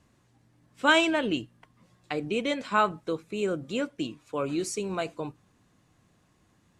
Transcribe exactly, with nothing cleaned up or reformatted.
Finally, I didn't have to feel guilty for using my computer